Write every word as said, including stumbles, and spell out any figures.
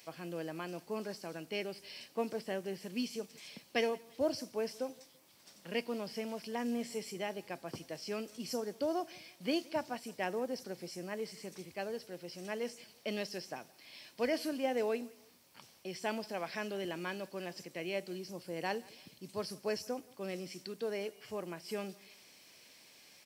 trabajando de la mano con restauranteros, con prestadores de servicio, pero por supuesto reconocemos la necesidad de capacitación y sobre todo de capacitadores profesionales y certificadores profesionales en nuestro estado. Por eso el día de hoy estamos trabajando de la mano con la Secretaría de Turismo Federal y por supuesto con el Instituto de Formación